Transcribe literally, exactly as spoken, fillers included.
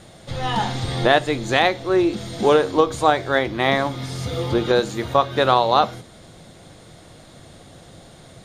That's exactly what it looks like right now because you fucked it all up.